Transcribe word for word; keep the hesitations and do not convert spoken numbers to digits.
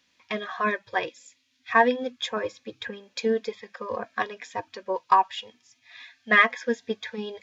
and a hard place, having the choice between two difficult or unacceptable options. Max was between